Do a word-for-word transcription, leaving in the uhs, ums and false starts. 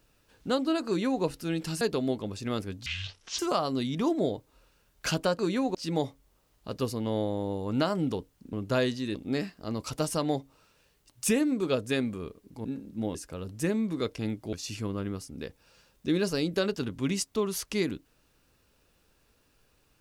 なんとなく用が普通に足せないと思うかもしれませんけど、実はあの色も硬く用がもあとその難度の大事でね、あの硬さも全部が全部もうですから、全部が健康指標になりますんで、で皆さんインターネットでブリストルスケール